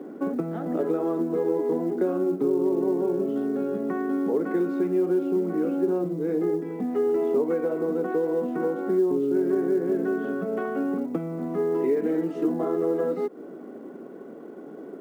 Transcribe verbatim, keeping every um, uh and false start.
aclamándolo con cantos, porque el Señor es un Dios grande, soberano de todos los dioses, tiene en su mano las